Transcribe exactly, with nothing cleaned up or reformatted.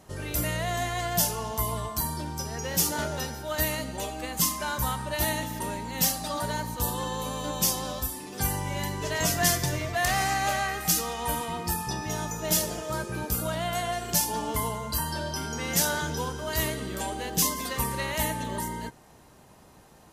Primero se desata el fuego que estaba preso en el corazón, y entre beso y beso me aferro a tu cuerpo y me hago dueño de tus secretos.